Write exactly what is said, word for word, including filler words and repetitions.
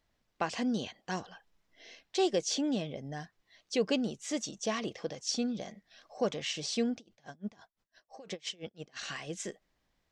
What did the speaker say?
把他撵到了。这个青年人呢，就跟你自己家里头的亲人，或者是兄弟等等，或者是你的孩子，